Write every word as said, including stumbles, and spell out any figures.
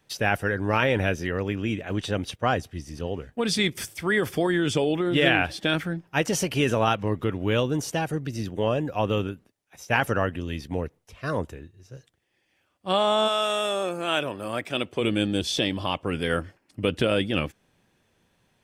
Stafford, and Ryan has the early lead, which I'm surprised because he's older. What is he, three or four years older yeah. than Stafford? I just think he has a lot more goodwill than Stafford because he's won, although the, Stafford arguably is more talented, is it? Uh, I don't know. I kind of put him in this same hopper there. But, uh, you know,